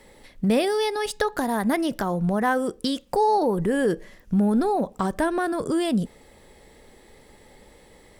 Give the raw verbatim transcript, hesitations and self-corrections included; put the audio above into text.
目上の人から何かをもらうイコール物を頭の上に